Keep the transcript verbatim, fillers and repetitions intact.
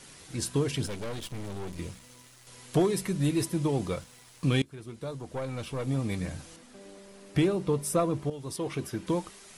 источник загадочной мелодии. Поиски длились недолго, но их результат буквально ошеломил меня. Пел тот самый полузасохший цветок,